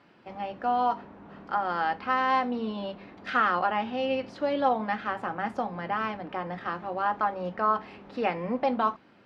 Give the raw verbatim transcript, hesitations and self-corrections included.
ยังไงก็เอ่อถ้ามีข่าวอะไรให้ช่วยลงนะคะสามารถส่งมาได้เหมือนกันนะคะเพราะว่าตอนนี้ก็เขียนเป็นบล็อก